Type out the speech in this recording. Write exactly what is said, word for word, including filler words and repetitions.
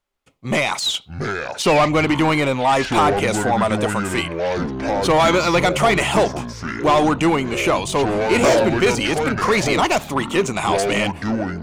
mass. mass. So I'm going to be doing it in live so podcast form on a different feed. So I'm like I'm trying to help while we're doing the show. So it has been busy. It's been crazy, and I got three kids in the house, man.